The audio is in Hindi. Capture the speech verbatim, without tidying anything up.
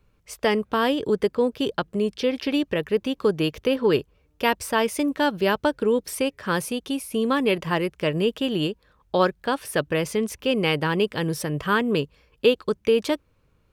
स्तनपायी ऊतकों की अपनी चिड़चिड़ी प्रकृति को देखते हुए कैप्साइसिन का व्यापक रूप से खाँसी की सीमा निर्धारित करने के लिए और कफ सप्रेसेंट्स के नैदानिक अनुसंधान में एक उत्तेजक